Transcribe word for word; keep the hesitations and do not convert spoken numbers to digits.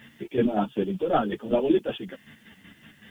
esquema electoral. Con la boleta se